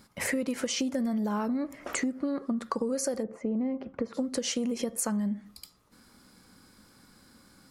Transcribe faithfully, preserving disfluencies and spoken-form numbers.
Für die verschiedenen Lagen, Typen und Größe der Zähne gibt es unterschiedliche Zangen.